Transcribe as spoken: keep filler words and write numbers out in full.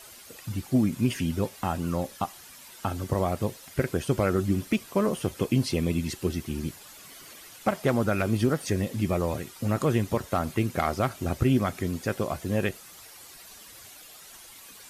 di cui mi fido hanno, hanno provato. Per questo parlerò di un piccolo sottoinsieme di dispositivi. Partiamo dalla misurazione di valori. Una cosa importante in casa, la prima che ho iniziato a tenere